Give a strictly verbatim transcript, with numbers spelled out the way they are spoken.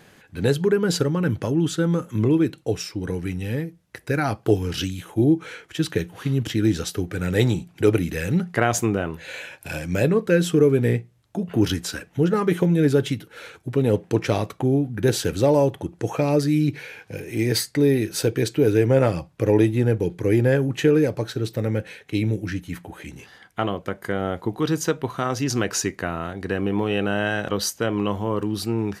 Dnes budeme s Romanem Paulusem mluvit o surovině, která po hříchu v české kuchyni příliš zastoupena není. Dobrý den. Krásný den. Jméno té suroviny kukuřice. Možná bychom měli začít úplně od počátku, kde se vzala, odkud pochází, jestli se pěstuje zejména pro lidi nebo pro jiné účely, a pak se dostaneme k jejímu užití v kuchyni. Ano, tak kukuřice pochází z Mexika, kde mimo jiné roste mnoho různých